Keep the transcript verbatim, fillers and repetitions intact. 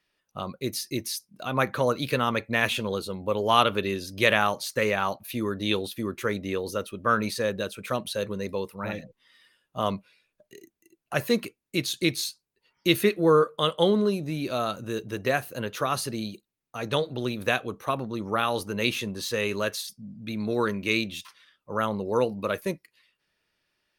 Um, it's it's I might call it economic nationalism, but a lot of it is get out, stay out, fewer deals, fewer trade deals. That's what Bernie said. That's what Trump said when they both ran. Right. Um, I think it's it's if it were only the uh, the the death and atrocity, I don't believe that would probably rouse the nation to say, let's be more engaged around the world. But I think